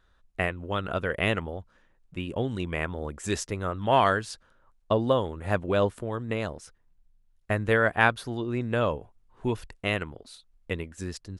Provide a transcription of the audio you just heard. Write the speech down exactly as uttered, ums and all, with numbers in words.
and one other animal, the only mammal existing on Mars, alone have well-formed nails, and there are absolutely no hoofed animals in existence